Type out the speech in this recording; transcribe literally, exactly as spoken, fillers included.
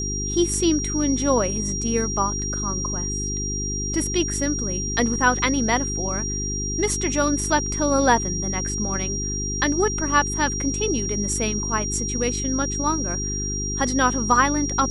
He seemed to enjoy his dear-bought conquest. To speak simply, and without any metaphor, Mister Jones slept till eleven the next morning, and would perhaps have continued in the same quiet situation much longer, had not a violent